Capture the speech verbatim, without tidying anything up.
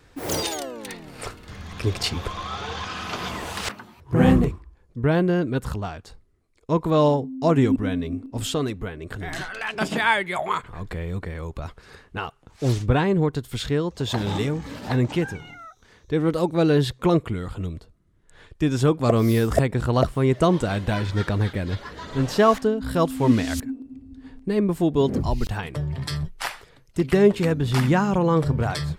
Klinkt cheap. Branding. Branden met geluid. Ook wel audio branding of sonic branding genoemd. Laat dat je uit, jongen. Oké, okay, oké, okay, opa. Nou, ons brein hoort het verschil tussen een leeuw en een kitten. Dit wordt ook wel eens klankkleur genoemd. Dit is ook waarom je het gekke gelach van je tante uit duizenden kan herkennen. En hetzelfde geldt voor merken. Neem bijvoorbeeld Albert Heijn. Dit deuntje hebben ze jarenlang gebruikt.